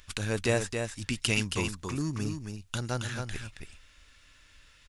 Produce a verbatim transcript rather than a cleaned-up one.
After her death, he became both gloomy and unhappy.